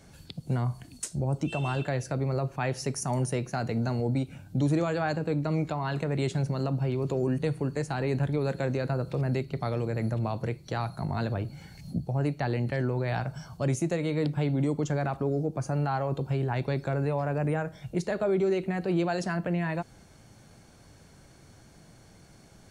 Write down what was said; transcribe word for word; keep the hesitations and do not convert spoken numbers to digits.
अपना बहुत ही कमाल का इसका भी मतलब फाइव सिक्स साउंड्स एक साथ एकदम, वो भी दूसरी बार जब आया था तो एकदम कमाल के वेरिएशंस, मतलब भाई वो तो उल्टे फुलटे सारे इधर के उधर कर दिया था, तब तो मैं देख के पागल हो गया था एकदम, बाप रे क्या कमाल है भाई, बहुत ही टैलेंटेड लोग हैं यार। और इसी तरीके के भाई वीडियो कुछ अगर आप लोगों को पसंद आ रहा हो तो भाई लाइक वाइक कर दे, और अगर यार इस टाइप का वीडियो देखना है तो ये वाले चैनल पर नहीं आएगा,